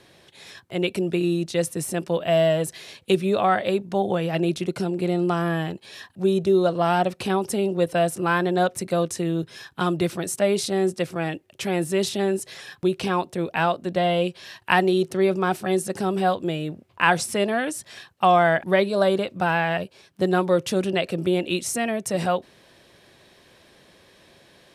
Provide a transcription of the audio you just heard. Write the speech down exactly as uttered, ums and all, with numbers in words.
And it can be just as simple as, if you are a boy, I need you to come get in line. We do a lot of counting with us lining up to go to um, different stations, different transitions. We count throughout the day. I need three of my friends to come help me. Our centers are regulated by the number of children that can be in each center to help